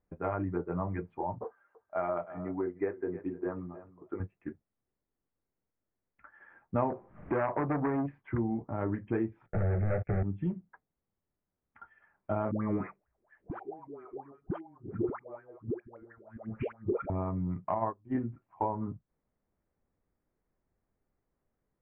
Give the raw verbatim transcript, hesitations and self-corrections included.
Zahali Batanang and so on, uh, and you will get and build them automatically. Now, there are other ways to uh, replace uh, Unity. Um, um, are built from